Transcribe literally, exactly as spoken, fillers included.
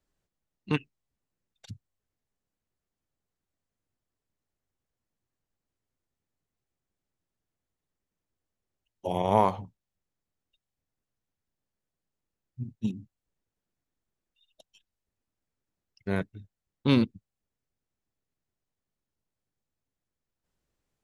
อืมอ๋ออืมนะอืม